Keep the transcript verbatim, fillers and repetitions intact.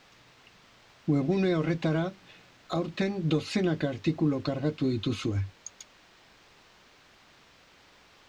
Webgune horretara aurten dozenaka artikulu kargatu dituzue.